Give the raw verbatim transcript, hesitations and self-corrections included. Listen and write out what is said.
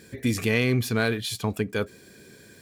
these games, and I just don't think that